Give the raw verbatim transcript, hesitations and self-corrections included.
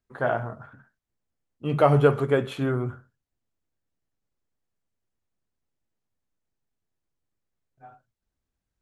Carro. Um carro de aplicativo.